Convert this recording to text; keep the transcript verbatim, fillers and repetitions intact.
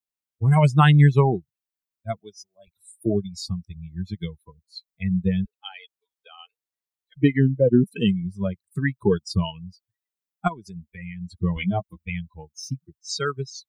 when I was nine years old. That was like forty-something years ago, folks. And then I moved on to bigger and better things, like three-chord songs. I was in bands growing up, a band called Secret Service,